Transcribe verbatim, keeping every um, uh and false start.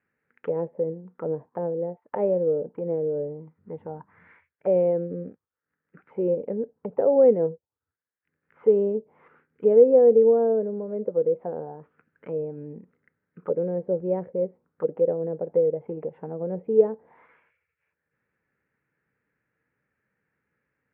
que hacen con las tablas. Hay algo, tiene algo de, de yoga. Eh, sí, está bueno. Sí, y había averiguado en un momento por esas, eh, por uno de esos viajes, porque era una parte de Brasil que yo no conocía.